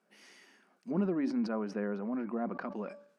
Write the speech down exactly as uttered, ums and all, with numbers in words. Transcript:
One of the reasons I was there is I wanted to grab a couple of